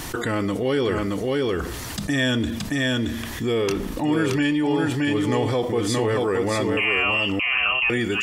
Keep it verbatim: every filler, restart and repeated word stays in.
on the oiler on the oiler and and the owner's the manual owner's manual was no help whatsoever. I went on the